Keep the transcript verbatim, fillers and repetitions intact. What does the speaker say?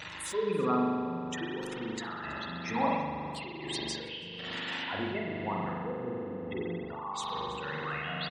floating around two or three times, enjoying the peculiar sensation. I began to wonder what they were doing in the hospitals during my absence.